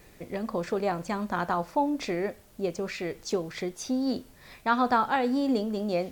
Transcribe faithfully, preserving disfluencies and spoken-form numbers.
人口数量将达到峰值，也就是九十七亿。然后到二一零零年，